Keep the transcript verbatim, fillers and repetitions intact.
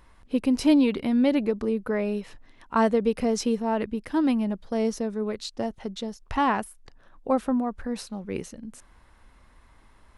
He continued immitigably grave, either because he thought it becoming in a place over which death had just passed, or for more personal reasons.